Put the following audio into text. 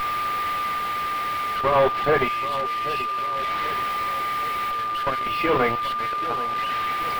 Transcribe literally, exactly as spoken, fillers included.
twelve pennies, twenty shillings,